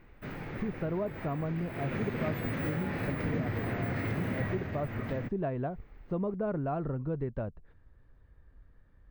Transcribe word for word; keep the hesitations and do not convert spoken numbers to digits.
ही सर्वात सामान्य acid fast framing तंत्रे आहेत. ॲसिड फास्ट पॅसिलायला चमकदार लाल रंग देतात.